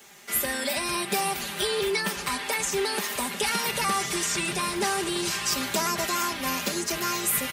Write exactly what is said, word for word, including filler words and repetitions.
それでいいの私もだから隠したのに仕方がないじゃない。